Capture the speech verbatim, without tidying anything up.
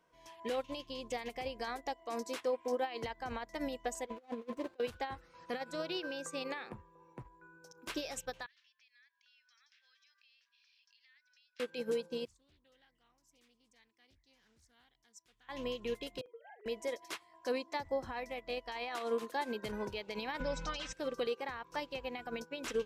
लौटने की जानकारी गांव तक पहुंची तो पूरा इलाका मातम में पसर गया। मेजर कविता राजौरी में सेना के अस्पताल में तैनात थी, वहां फौजियों के इलाज में छुट्टी हुई थी। सूरडोला गांव से मिली जानकारी के अनुसार अस्पताल में ड्यूटी के मेजर कविता को हार्ट अटैक आया और उनका निधन हो गया। धन्यवाद दोस्तों, इस खबर को लेकर आपका क्या कहना कमेंट में जरूर